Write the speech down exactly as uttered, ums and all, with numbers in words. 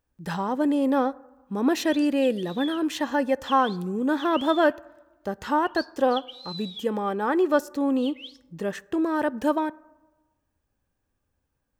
धावनेन मम शरीरे लवणांशः यथा न्यूनः अभवत् तथा तत्र अविद्यमानानि वस्तूनि द्रष्टुम् आरब्धवान्।